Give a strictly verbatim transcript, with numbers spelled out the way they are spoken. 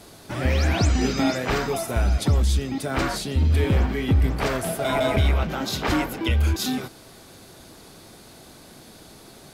長身短身でウィーク交差耳は断し気づけ